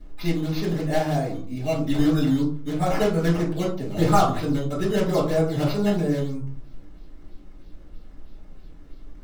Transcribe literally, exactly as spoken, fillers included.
Det vil simpelthen er her i, i hånden i levende livet. Vi har selv været med til at brygge den. Det har vi simpelthen, og det vi har gjort, det er, at vi har simpelthen øh,